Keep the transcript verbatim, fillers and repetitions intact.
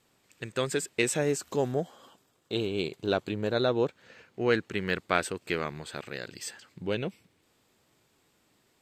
Entonces esa es como eh, la primera labor o el primer paso que vamos a realizar. Bueno.